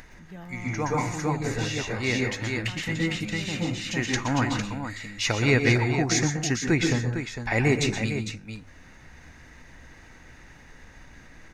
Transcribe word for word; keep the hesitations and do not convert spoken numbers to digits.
羽状复叶的小叶呈披针披针线至长卵形，小叶为互生至对生，排列紧密。